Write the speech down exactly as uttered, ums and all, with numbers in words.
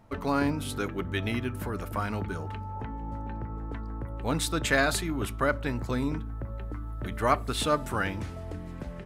hook lines that would be needed for the final build. Once the chassis was prepped and cleaned, we dropped the subframe